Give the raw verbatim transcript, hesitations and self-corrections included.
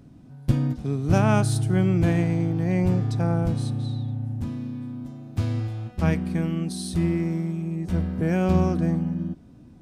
The last remaining tasks, I can see the building